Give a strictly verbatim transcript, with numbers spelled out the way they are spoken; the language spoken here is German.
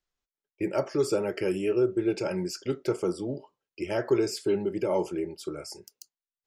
Den Abschluss seiner Karriere bildete ein missglückter Versuch, die Hercules-Filme wieder aufleben zu lassen.